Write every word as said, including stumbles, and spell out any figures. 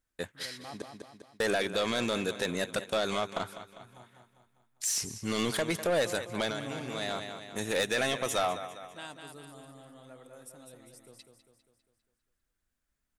del abdomen donde tenía tatuado el mapa. Sí. No, nunca he visto esa. Bueno, es muy nueva. Es, es del año pasado. Ah, pues no, no, no, la verdad esa no la he visto.